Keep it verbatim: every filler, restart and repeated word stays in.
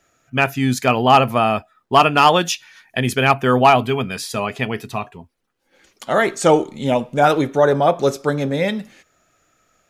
Matthew's got a lot of uh, a lot of knowledge, and he's been out there a while doing this, so I can't wait to talk to him. All right, so you know now that we've brought him up, let's bring him in.